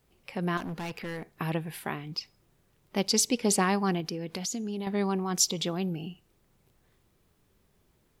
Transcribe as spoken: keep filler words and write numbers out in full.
a mountain biker out of a friend. That just because I want to do it doesn't mean everyone wants to join me.